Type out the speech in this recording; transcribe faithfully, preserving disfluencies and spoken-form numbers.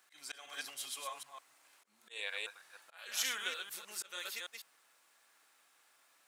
que vous allez en prison ce soir. Merde. Jules, vous nous avez inquiétés.